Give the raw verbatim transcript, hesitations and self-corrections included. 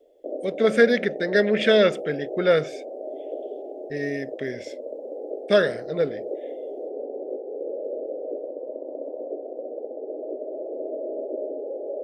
Otra serie que tenga muchas películas, eh, pues, saga, ándale.